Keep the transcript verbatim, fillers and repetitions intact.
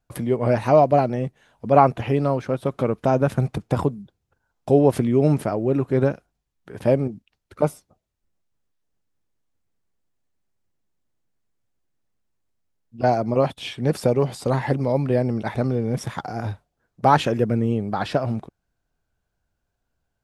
في اليوم. هي الحلاوه عباره عن ايه؟ عباره عن طحينه وشويه سكر وبتاع ده، فانت بتاخد قوه في اليوم في اوله كده، فاهم؟ تكسر. لا ما روحتش، نفسي اروح الصراحه، حلم عمري يعني، من الاحلام اللي نفسي احققها. بعشق اليابانيين، بعشقهم.